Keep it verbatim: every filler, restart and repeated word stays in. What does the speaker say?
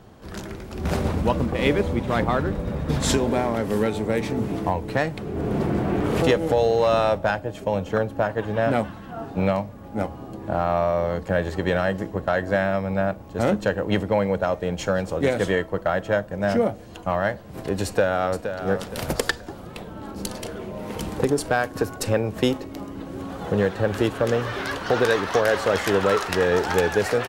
Welcome to Avis. We try harder. Silbao, I have a reservation. Okay. Do you have full uh, package, full insurance package in that? No. No? No. Uh, can I just give you an eye, quick eye exam and that? Just huh? to check it. You're going without the insurance. I'll just yes. give you a quick eye check and that. Sure. All right. It just, uh, uh, take us back to ten feet. When you're at ten feet from me. Hold it at your forehead so I see the weight, the, the distance.